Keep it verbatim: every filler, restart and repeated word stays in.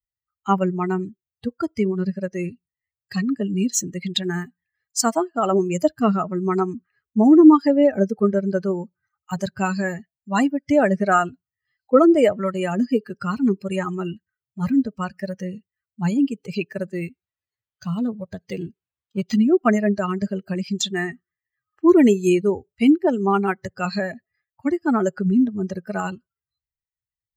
அவள் மனம் துக்கத்தை உணர்கிறது. கண்கள் நீர் சிந்துகின்றன. சதா காலமும் எதற்காக அவள் மனம் மௌனமாகவே அழுது கொண்டிருந்ததோ அதற்காக வாய்விட்டே அழுகிறாள். குழந்தை அவளுடைய அழுகைக்கு காரணம் புரியாமல் மருண்டு பார்க்கிறது, மயங்கி திகைக்கிறது. கால ஓட்டத்தில் எத்தனையோ பனிரெண்டு ஆண்டுகள் கழிகின்றன. பூரணி ஏதோ பெண்கள் மாநாட்டுக்காக கொடைக்கானலுக்கு மீண்டும் வந்திருக்கிறாள்.